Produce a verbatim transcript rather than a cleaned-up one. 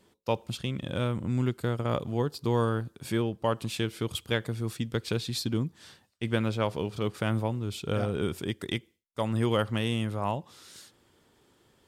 dat misschien uh, moeilijker uh, wordt door veel partnerships, veel gesprekken, veel feedback sessies te doen. Ik ben daar zelf overigens ook fan van, dus uh, ja. ik, ik kan heel erg mee in je verhaal.